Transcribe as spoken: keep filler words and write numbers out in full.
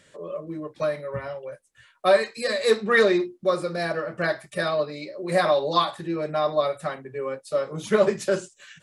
we were playing around with. Uh, yeah, it really was a matter of practicality. We had a lot to do and not a lot of time to do it. So it was really just